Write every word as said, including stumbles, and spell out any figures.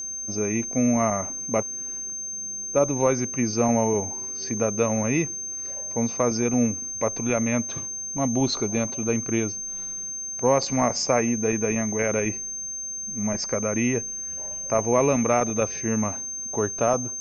aí com a dado voz e prisão ao cidadão aí, fomos fazer um patrulhamento, uma busca dentro da empresa, próximo à saída aí da Anhanguera aí, uma escadaria, estava o alambrado da firma cortado.